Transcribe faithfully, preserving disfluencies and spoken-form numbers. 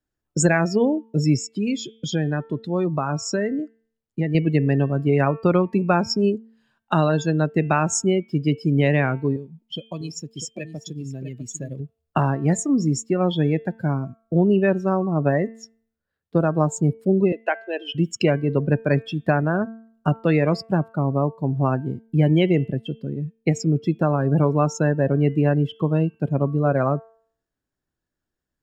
Zrazu zistíš, že na tú tvoju báseň, ja nebudem menovať jej autorov tých básní, ale že na tie básne tie deti nereagujú. Že oni sa ti s prepáčením na ne vyserú. A ja som zistila, že je taká univerzálna vec, ktorá vlastne funguje takmer vždycky, ak je dobre prečítaná, a to je rozprávka o veľkom hlade. Ja neviem, prečo to je. Ja som ju čítala aj v rozhlase Verone Dianiškovej, ktorá robila reláciu.